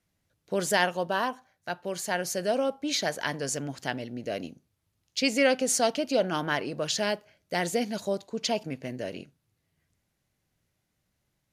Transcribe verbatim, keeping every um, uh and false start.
پر زرق و برق و پر سر و صدا را بیش از اندازه محتمل می‌دانیم. چیزی را که ساکت یا نامرئی باشد در ذهن خود کوچک می‌پنداریم.